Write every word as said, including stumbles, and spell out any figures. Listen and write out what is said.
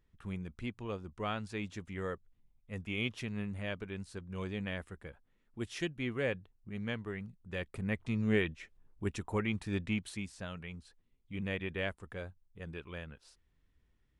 between the people of the Bronze Age of Europe and the ancient inhabitants of northern Africa, which should be read remembering that connecting ridge, which according to the deep-sea soundings united Africa and Atlantis.